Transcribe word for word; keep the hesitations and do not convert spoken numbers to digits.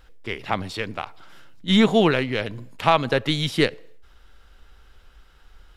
给他们先打。医护人员他们在第一线。